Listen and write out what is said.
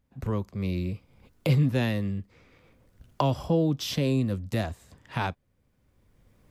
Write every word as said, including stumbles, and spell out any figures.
broke me, and then a whole chain of death happened.